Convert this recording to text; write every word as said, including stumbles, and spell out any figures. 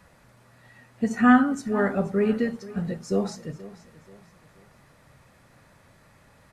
His hands were abraded and exhausted.